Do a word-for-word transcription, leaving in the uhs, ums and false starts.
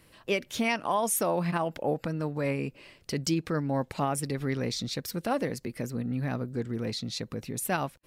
It can also help open the way to deeper, more positive relationships with others, because when you have a good relationship with yourself,